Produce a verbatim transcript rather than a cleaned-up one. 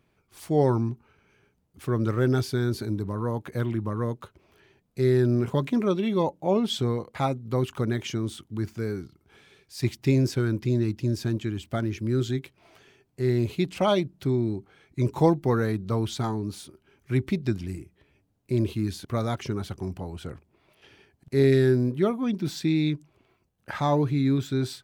form from the Renaissance and the Baroque, early Baroque. And Joaquin Rodrigo also had those connections with the sixteenth, seventeenth, eighteenth century Spanish music. And he tried to incorporate those sounds repeatedly in his production as a composer. And you're going to see how he uses